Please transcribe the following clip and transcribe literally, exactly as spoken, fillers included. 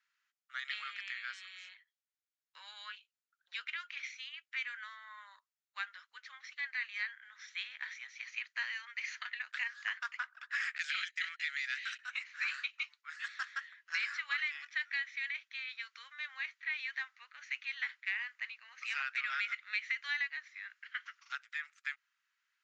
No hay ninguno que te diga eso. Eh, hoy, yo creo que sí, pero no. Cuando escucho música en realidad no sé a ciencia cierta de dónde son los cantantes. Es lo último que mira. Sí. De hecho, igual hay muchas canciones que YouTube me muestra y yo tampoco sé quién las canta ni cómo se llama, pero me, me sé toda la canción. ¿A ti te, te